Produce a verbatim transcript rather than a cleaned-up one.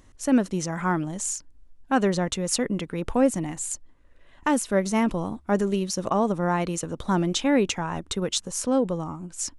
Some of these are harmless, others are to a certain degree poisonous, as for example are the leaves of all the varieties of the plum and cherry tribe to which the sloe belongs.